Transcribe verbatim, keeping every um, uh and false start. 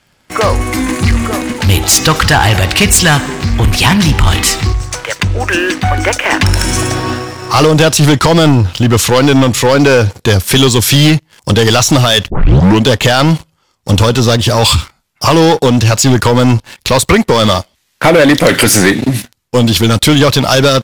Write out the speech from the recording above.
Go. Go. Mit Doktor Albert Kitzler und Jan Liebold. Der Pudel und der Kern. Hallo und herzlich willkommen, liebe Freundinnen und Freunde der Philosophie und der Gelassenheit und der Kern. Und heute sage ich auch Hallo und herzlich willkommen, Klaus Brinkbäumer. Hallo Herr Liebold, grüße Sie. Und ich will natürlich auch den Albert